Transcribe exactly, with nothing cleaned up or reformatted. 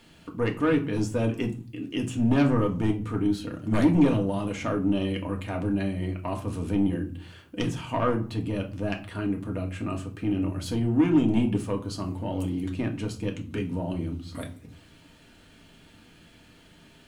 Bright Grape is that it it's never a big producer. I mean, right. You can get a lot of Chardonnay or Cabernet off of a vineyard. It's hard to get that kind of production off of Pinot Noir. So you really need to focus on quality. You can't just get big volumes. Right.